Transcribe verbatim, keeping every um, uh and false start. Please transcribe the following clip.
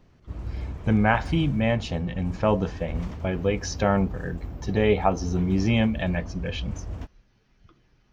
The Maffei Mansion in Feldafing by Lake Starnberg today houses a museum and exhibitions.